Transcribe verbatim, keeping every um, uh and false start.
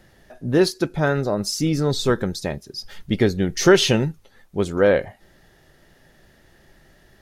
This depends on seasonal circumstances because nutrition was rare.